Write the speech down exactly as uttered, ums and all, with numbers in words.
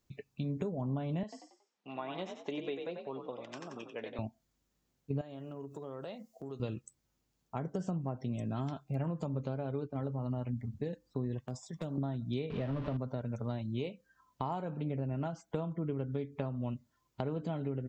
into one minus minus three by five whole power n நமக்கு கிடைக்கும். இதான் n உறுப்புகளோட கூடுதல். அடுத்த சம் பார்த்தீங்கன்னா இரநூத்தி ஐம்பத்தாறு அறுபத்தி நாலு பதினாறுன்னு இருக்கு. ஸோ இதில் ஃபர்ஸ்ட் டேர்ம் தான் ஏ, இரநூத்தி ஐம்பத்தாறுங்கிறது தான் ஏ. ஆர் அப்படிங்கிறது என்னன்னா term two divide by term one, அறுபத்தி நாலு டிவைட்